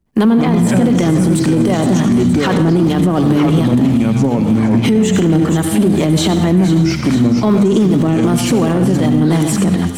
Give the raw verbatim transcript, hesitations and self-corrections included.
När man älskade den som skulle döda hade man inga valmöjligheter. Hur skulle man kunna fly eller kämpa emot om det innebar att man sårade den man älskade?